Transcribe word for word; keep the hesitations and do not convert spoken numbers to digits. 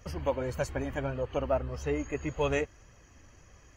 Un poco de esta experiencia con el doctor Barnosei, qué tipo de